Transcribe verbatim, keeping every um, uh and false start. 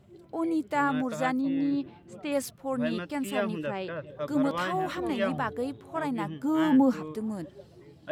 Anita मुरजानीनि stage फ'रनि केन्सारनिफ्राय गोमोथाव हामनायनि बागै फरायना गोमोहाबदोंमोन।